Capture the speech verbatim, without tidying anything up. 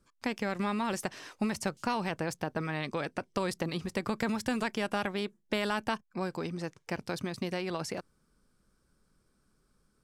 Kaikki on varmaan mahdollista. Mun mielestä se on kauheata, jos tämä tämmöinen, että toisten ihmisten kokemusten takia tarvii pelätä. Voi kun ihmiset kertoisi myös niitä iloisia.